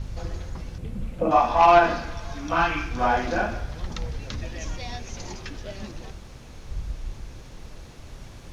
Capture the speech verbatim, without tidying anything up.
For the highest money raiser,